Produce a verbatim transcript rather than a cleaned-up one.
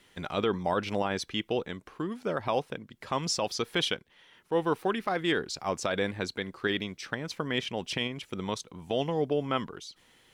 and other marginalized people improve their health and become self-sufficient. For over forty-five years, Outside In has been creating transformational change for the most vulnerable members.